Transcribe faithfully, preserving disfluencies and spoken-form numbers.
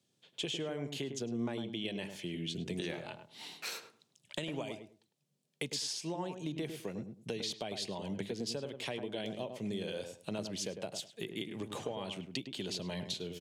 Just your own kids and maybe your nephews and things yeah. like that. Anyway, it's slightly different, the space line, because instead of a cable going up from the Earth, and as we said, that's it, it requires ridiculous amounts of